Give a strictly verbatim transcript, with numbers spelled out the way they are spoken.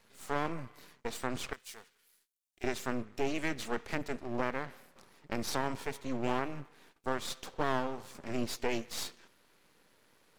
from is from Scripture. It is from David's repentant letter in Psalm fifty-one, verse twelve, and he states,